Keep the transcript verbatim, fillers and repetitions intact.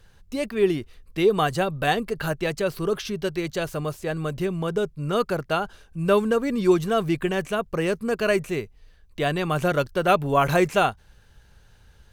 कित्येक वेळी ते माझ्या बँक खात्याच्या सुरक्षिततेच्या समस्यांमध्ये मदत न करता नवनवीन योजना विकण्याचा प्रयत्न करायचे. त्याने माझा रक्तदाब वाढायचा.